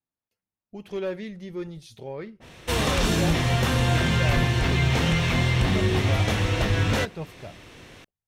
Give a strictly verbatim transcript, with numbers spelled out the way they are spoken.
Outre la ville d'Ivonyj-Zdrój, Filatówka.